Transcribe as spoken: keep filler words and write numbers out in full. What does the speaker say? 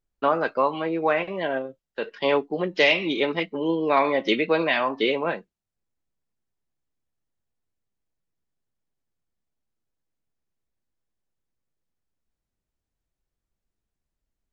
Nói là có mấy quán ờ, thịt heo cuốn bánh tráng gì em thấy cũng ngon nha, chị biết quán nào không chị em ơi?